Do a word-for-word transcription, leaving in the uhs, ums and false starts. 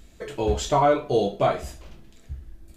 or style, or both.